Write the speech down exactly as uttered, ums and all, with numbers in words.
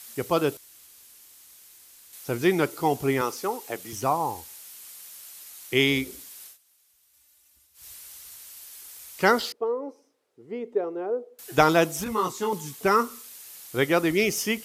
Il n'y a pas de... Ça veut dire que notre compréhension est bizarre. Et quand je pense vie éternelle, dans la dimension du temps, regardez bien ici,